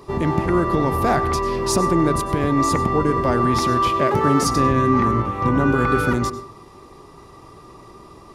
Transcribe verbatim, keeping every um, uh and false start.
empirical effect, something that's been supported by research at Princeton and a number of different institutions.